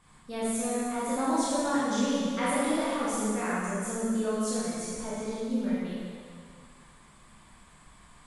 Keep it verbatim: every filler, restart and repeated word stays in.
Yes, sir, it's an almost forgotten dream, as I knew the house and grounds and some of the old servants who petted and humored me.